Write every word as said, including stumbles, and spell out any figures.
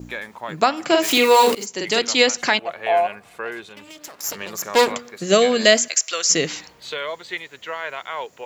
getting quite... Bunker fuel is the dirtiest kind of ore, though less explosive. So obviously you need to dry that out, but